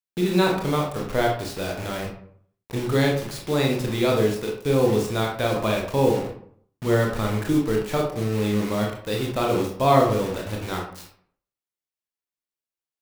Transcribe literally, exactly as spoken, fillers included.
He did not come out for practice that night, and Grant explained to the others that Phil was knocked out by a cold, whereupon Cooper chucklingly remarked that he thought it was Barville that had knocked